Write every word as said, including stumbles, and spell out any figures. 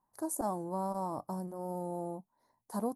かさんは、あのータロッ